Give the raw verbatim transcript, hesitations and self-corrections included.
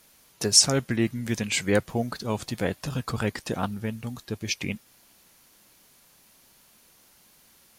Deshalb legen wir den Schwerpunkt auf die weitere korrekte Anwendung der bestehenden